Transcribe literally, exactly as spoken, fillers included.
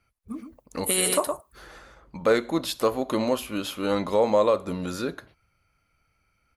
Ok. Et toi? Bah écoute, je t'avoue que moi je suis, je suis un grand malade de musique.